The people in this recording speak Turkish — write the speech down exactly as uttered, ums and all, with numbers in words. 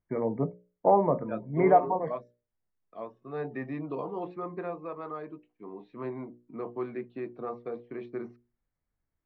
oldu. Olmadı mı? Milan Balos. Aslında dediğin de o ama Osimhen biraz daha ben ayrı tutuyorum. Osimhen'in Napoli'deki transfer süreçleri